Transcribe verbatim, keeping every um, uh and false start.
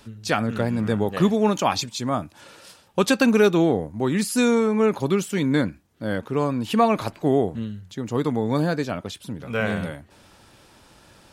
지 않을까 했는데 뭐 그 네. 부분은 좀 아쉽지만 어쨌든 그래도 뭐 일 승을 거둘 수 있는 네, 그런 희망을 갖고 음. 지금 저희도 뭐 응원해야 되지 않을까 싶습니다. 네. 네.